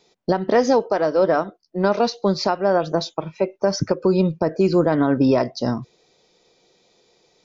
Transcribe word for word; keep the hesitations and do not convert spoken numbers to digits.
L'empresa operadora no és responsable dels desperfectes que puguin patir durant el viatge.